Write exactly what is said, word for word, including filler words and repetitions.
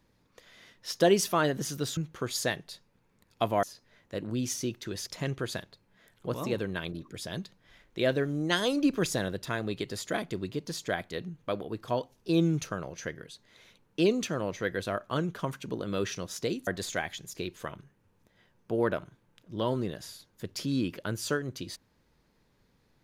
Studies find that this is the one percent of our that we seek to is ten percent. What's Whoa. the other ninety percent? The other ninety percent of the time we get distracted, we get distracted by what we call internal triggers. Internal triggers are uncomfortable emotional states our distractions escape from. Boredom, loneliness, fatigue, uncertainty.